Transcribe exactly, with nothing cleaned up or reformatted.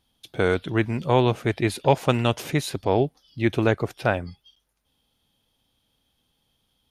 Expert, reading all of it is often not feasible due to lack of time.